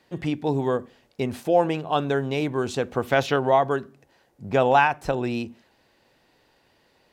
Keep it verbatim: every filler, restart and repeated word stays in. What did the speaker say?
people who were informing on their neighbors that Professor Robert Galatili